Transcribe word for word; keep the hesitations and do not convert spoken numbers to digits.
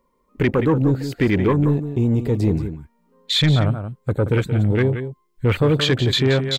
преподобных Спиридона и Никодима. Σήμερα, δεκατρείς Νοεμβρίου, η Ορθόδοξη Εκκλησία